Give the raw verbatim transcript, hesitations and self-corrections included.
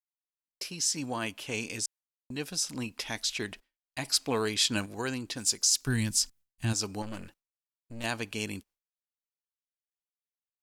T C Y K is a magnificently textured exploration of Worthington's experience as a woman navigating